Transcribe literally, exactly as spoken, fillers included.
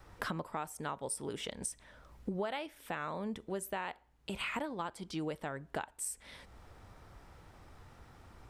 come across novel solutions. What I found was that it had a lot to do with our guts.